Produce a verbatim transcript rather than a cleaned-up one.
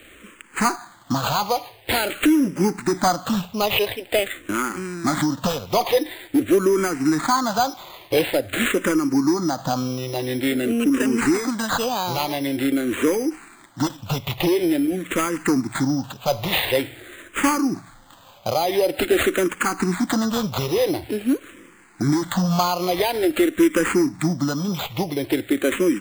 Ha mazava parti groupe de parti majoritaire majoritaire donc ny voalohany azo lesana zany efa disatra nambolohany na tamin'ny nanendrenany kolonze na nanendrenany zao de député ny an'olotro azy tao Ambotsiroko fa disy zay faharoa raha io article cinquante-quatre fotsiny angeny jerena mety ho marina ihany interprétation double misy double interprétation